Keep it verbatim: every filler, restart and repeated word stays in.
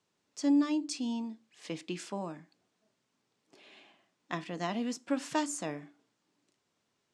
to nineteen fifty-four. After that, he was professor